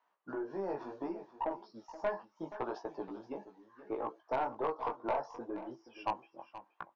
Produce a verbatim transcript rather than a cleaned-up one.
Le VfB conquit cinq titres de cette ligue et obtint d'autres places de vice-champion.